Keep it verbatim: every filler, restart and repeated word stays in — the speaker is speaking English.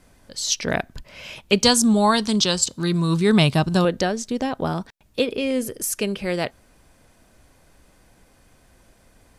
strip. It does more than just remove your makeup, though it does do that well. It is skincare that